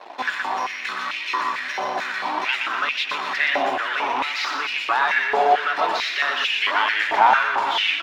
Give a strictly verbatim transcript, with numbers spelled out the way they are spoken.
Makes me tenderly sleep. I roll up upstairs, she house.